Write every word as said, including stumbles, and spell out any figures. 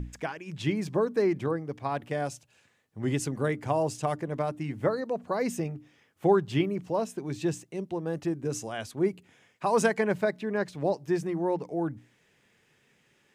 Scotty G's birthday during the podcast, and we get some great calls talking about the variable pricing for Genie Plus that was just implemented this last week. How is that going to affect your next Walt Disney World or